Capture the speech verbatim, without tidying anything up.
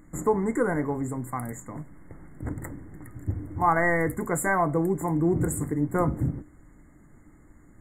Stond nikada ne govorim za това нещо. Мале, тук сега да лутвам до утре сутринта.